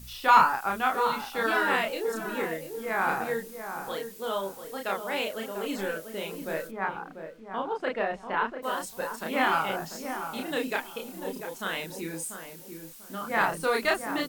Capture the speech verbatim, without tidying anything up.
shot. I'm not really sure. Yeah, it was weird. It was yeah, a weird, yeah. like little, like, like a ray, like a laser thing, but yeah, but yeah. almost like a staff blast, but tiny. Yeah, and yeah. even though he got hit multiple times, he was, he was not. Yeah, dead. So I guess yeah.